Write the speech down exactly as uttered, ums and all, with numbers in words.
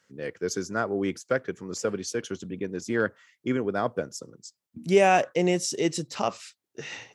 Nick. This is not what we expected from the seventy-sixers to begin this year, even without Ben Simmons. Yeah, and it's it's a tough